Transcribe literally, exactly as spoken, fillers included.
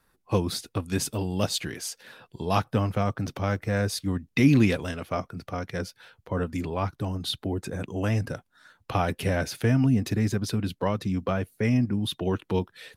host of this illustrious Locked On Falcons podcast, your daily Atlanta Falcons podcast, part of the Locked On Sports Atlanta podcast family. And today's episode is brought to you by FanDuel Sportsbook,